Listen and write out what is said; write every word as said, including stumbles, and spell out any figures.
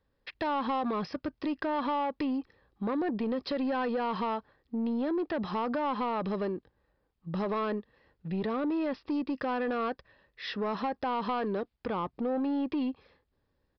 ताः मासपत्रिकाः अपि मम दिनचर्यायाः नियमितभागाः अभवन्। भवान् विरामे अस्ति इति कारणात् श्वः ताः न प्राप्नोमि इति